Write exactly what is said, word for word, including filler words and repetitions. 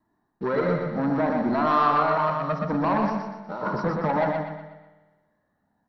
وايه ونبدل. انا انا ماسك الماوس خسرت والله.